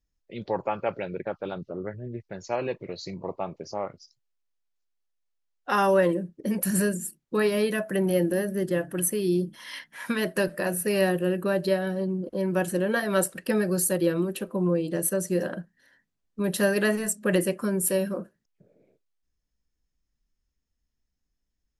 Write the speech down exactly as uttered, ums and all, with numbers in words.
Importante aprender catalán, tal vez no indispensable, pero sí importante, ¿sabes? Ah, bueno, entonces voy a ir aprendiendo desde ya por si me toca estudiar algo allá en, en Barcelona, además porque me gustaría mucho como ir a esa ciudad. Muchas gracias por ese consejo.